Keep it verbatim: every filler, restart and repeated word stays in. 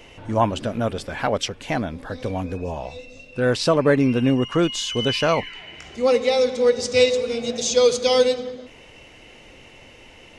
You almost don't notice the howitzer cannon parked along the wall. They're celebrating the new recruits with a show. If you want to gather toward the stage, we're going to get the show started.